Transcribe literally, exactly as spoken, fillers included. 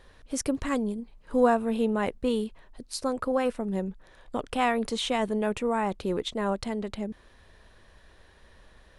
His companion, whoever he might be, had slunk away from him, not caring to share the notoriety which now attended him.